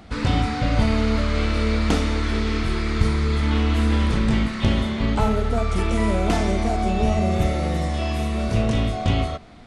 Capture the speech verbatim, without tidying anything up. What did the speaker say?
All about the air, all about the water.